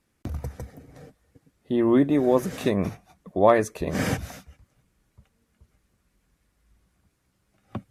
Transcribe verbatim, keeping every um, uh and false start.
He really was a king, a wise king.